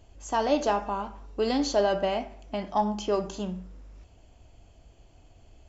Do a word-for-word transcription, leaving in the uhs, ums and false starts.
Salleh Japar William Shellabear and Ong Tjoe Kim